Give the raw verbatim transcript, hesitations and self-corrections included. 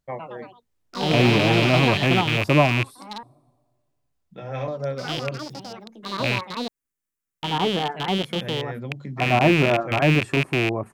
ايوه ايوه، لا هو حلو، هو سبعة ونص. لا اه لا لا حوار الصراحة. انا عايز انا عايز اشوفه. يعني ده ممكن انا عايز دقيقتين انا فاهم. عايز اشوفه